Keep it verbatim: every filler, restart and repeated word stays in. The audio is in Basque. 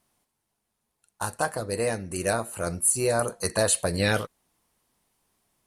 Ataka berean dira frantziar eta espainiar